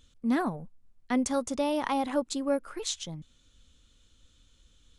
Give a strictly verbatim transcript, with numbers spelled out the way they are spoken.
No. Until today I had hoped you were a Christian.